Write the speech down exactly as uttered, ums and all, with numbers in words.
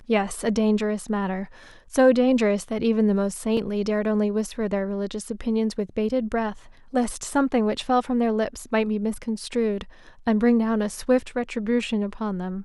Yes, a dangerous matter. So dangerous that even the most saintly dared only whisper their religious opinions with bated breath, lest something which fell from their lips might be misconstrued, and bring down a swift retribution upon them.